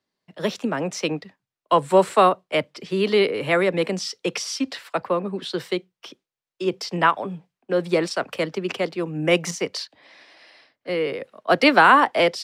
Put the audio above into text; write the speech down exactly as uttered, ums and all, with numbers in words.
rigtig mange tænkte, og hvorfor at hele Harry og Meghans exit fra kongehuset fik et navn, noget vi alle sammen kaldte det. Vi kaldte det jo Megxit. Øh, og det var, at